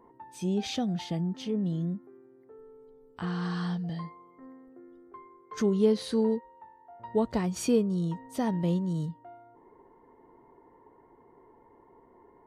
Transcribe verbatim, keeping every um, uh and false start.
及圣神之名，阿们。主耶稣，我感谢你，赞美你。